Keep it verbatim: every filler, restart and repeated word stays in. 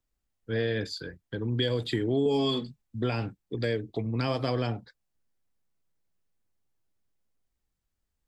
Ese, era un viejo chivudo blanco, de, como una bata blanca.